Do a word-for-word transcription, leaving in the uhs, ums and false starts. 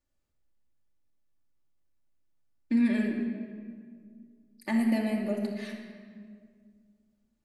م- م. انا كمان برضو.